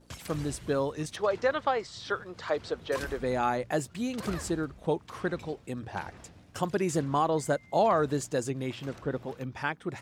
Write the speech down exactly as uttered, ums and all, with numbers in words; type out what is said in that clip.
from this bill is to identify certain types of generative A I as being considered, quote, critical impact. Companies and models that are this designation of critical impact would